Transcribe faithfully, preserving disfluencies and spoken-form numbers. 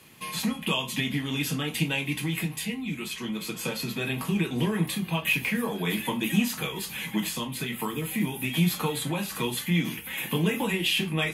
Snoop Dogg's debut release in nineteen ninety-three continued a string of successes that included luring Tupac Shakur away from the East Coast, which some say further fueled the East Coast-West Coast feud. The label hit Suge Knight